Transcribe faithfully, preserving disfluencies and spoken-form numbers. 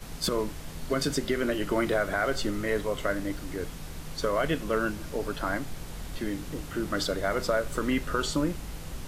So once it's a given that you're going to have habits, you may as well try to make them good. So I did learn over time to improve my study habits. I, for me personally,